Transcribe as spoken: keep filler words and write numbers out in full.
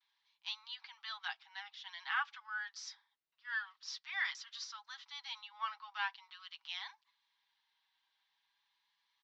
and you can build that connection, and afterwards your spirits are just so lifted and you want to go back and do it again.